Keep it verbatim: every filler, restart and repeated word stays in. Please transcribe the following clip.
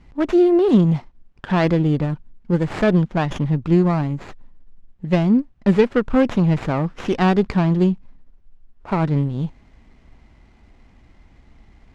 "What do you mean?" cried Alida, with a sudden flash in her blue eyes. Then, as if reproaching herself, she added kindly, "Pardon me."